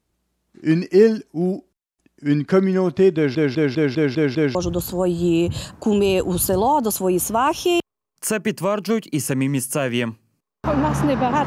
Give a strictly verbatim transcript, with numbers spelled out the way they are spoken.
Une île ou une communauté de Можу до свої куми у село, до свої свахи. Це підтверджують і самі місцеві. У нас небагато